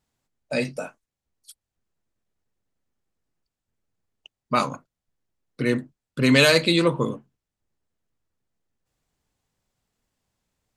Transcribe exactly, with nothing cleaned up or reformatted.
Ahí está. Vamos. Pri- primera vez que yo lo juego.